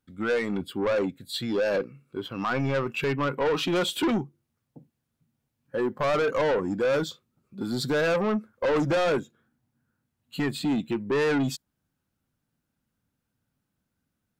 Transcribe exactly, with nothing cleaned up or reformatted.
The gray and it's white. You can see that. Does Hermione have a trademark? Oh, she does too. Harry Potter. Oh, he does. Does this guy have one? Oh, he does. You can't see it. You can barely see.